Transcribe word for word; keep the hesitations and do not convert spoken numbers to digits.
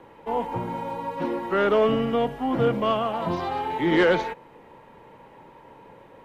Pero no pude más y es